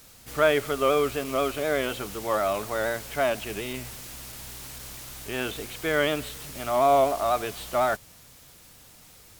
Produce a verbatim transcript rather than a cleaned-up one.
Pray for those in those areas of the world where tragedy is experienced in all of its dark